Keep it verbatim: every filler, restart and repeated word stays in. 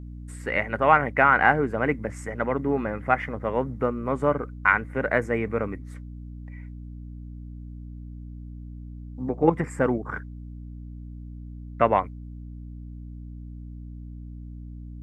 بس احنا طبعا هنتكلم عن اهلي وزمالك، بس احنا برضو ما ينفعش نتغاضى النظر عن فرقة زي بيراميدز بقوة الصاروخ. طبعا.